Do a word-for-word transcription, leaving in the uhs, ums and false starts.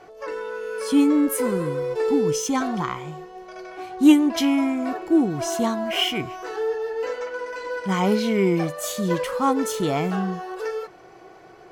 君自故乡来，应知故乡事。来日绮窗前，